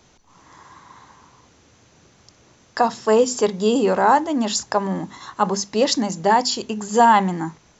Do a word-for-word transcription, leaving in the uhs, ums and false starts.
кафе сергею радонежскому об успешной сдаче экзамена